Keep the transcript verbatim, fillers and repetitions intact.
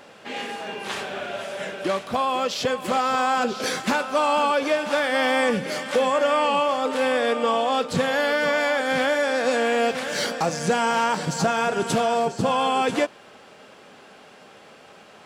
یا کاشف الحقایق قرآن ناطق از زه سر تا پای